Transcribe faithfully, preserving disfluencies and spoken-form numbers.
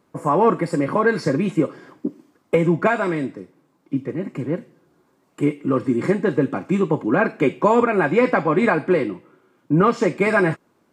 por favor, que se mejore el servicio, educadamente. Y tener que ver que los dirigentes del Partido Popular, que cobran la dieta por ir al Pleno, no se quedan